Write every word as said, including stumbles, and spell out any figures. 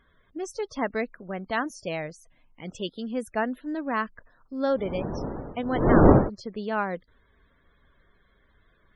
Mister Tebrick went downstairs, and taking his gun from the rack, loaded it, and went out into the yard.